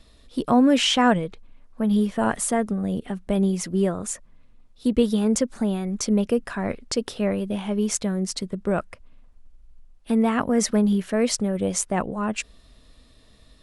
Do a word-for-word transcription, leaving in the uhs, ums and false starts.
He almost shouted when he thought suddenly of Benny's wheels. He began to plan to make a cart to carry the heavy stones to the brook. And that was when he first noticed that Watch